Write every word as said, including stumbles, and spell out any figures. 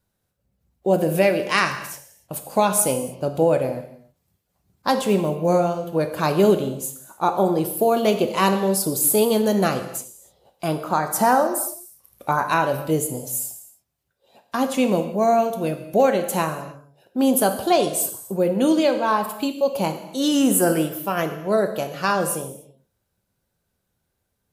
or the very act of crossing the border. I dream a world where coyotes are only four-legged animals who sing in the night, and cartels are out of business. I dream a world where border town means a place where newly arrived people can easily find work and housing.